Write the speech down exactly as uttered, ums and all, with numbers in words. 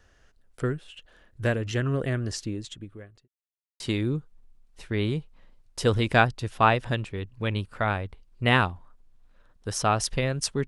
First, that a general amnesty is to be granted. Two, three, till he got to five hundred, when he cried, "Now!" The saucepans were